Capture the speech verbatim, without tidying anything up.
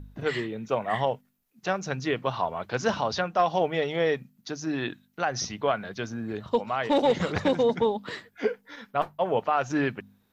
特别严重，然后这样成绩也不好嘛。可是好像到后面，因为就是烂习惯了，就是我妈也没有然后我爸是比